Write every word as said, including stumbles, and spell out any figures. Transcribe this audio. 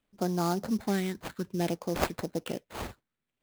for noncompliance with medical certificates.